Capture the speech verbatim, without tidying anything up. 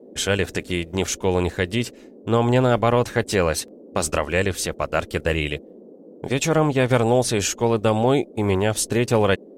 Решали в такие дни в школу не ходить, но мне наоборот хотелось. Поздравляли все, подарки дарили. Вечером я вернулся из школы домой, и меня встретил родитель.